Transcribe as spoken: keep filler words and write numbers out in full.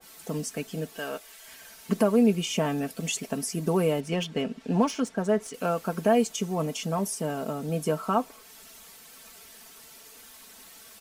там, с какими-то бытовыми вещами, в том числе там, с едой и одеждой. Можешь рассказать, когда и с чего начинался Медиахаб?